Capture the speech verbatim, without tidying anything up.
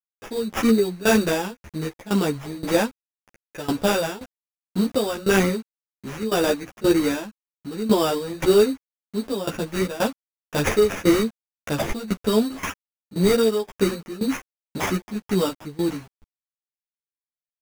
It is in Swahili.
Nchini Uganda ni kama Jinja, Kampala, mto wa Nile, ziwa la Victoria, mlima wa Rwenzori, mto wa Kagera, Kasese, Kasodi Tombs, Nero Rock Paintings, msikiti wa Kivuli.